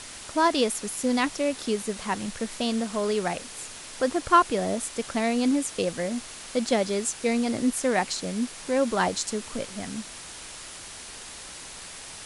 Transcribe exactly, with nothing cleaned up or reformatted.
Claudius was soon after accused of having profaned the holy rites, but the populace declaring in his favor, the judges, fearing an insurrection, were obliged to acquit him.